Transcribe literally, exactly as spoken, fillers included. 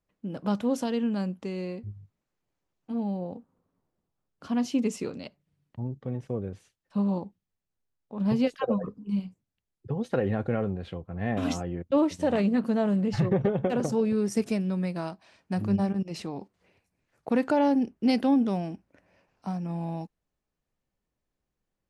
な罵倒されるなんて、もう悲しいですよね。本当にそうです。そう。同どうしたら、じ多分ね、どうしたらいなくなるんでしょうかね、どうし、ああいうどうしたら人が。いなくなるんでしょう。どうしたらそういう世間の目がなうん、くなるんでしょう。これからね、どんどん、あの、